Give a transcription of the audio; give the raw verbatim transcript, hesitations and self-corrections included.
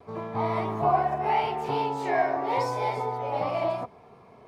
And fourth grade teacher, Missus Bickett.